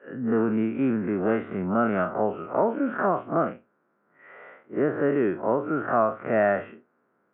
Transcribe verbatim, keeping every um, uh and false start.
would you even be wasting money on holsters? Holsters cost money. Yes, they do. Holsters cost cash.